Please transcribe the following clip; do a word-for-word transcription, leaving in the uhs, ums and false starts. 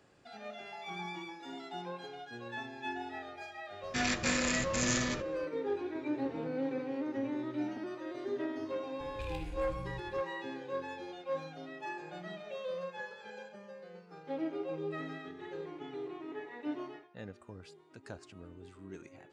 And of course, the customer was really happy.